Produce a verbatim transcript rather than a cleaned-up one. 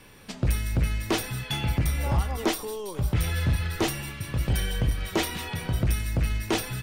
What the cool.